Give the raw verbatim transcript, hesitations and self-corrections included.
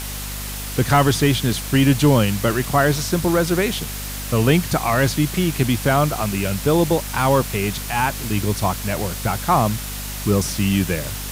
The conversation is free to join, but requires a simple reservation. The link to R S V P can be found on the Unbillable Hour page at legal talk network dot com. We'll see you there.